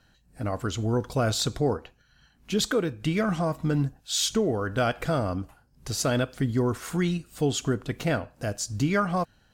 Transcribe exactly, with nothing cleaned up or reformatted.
and offers world-class support. Just go to d r hoffman store dot com to sign up for your free FullScript account. That's D R Hoffman.